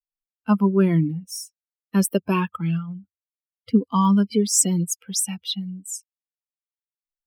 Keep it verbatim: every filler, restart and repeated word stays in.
of awareness as the background to all of your sense perceptions.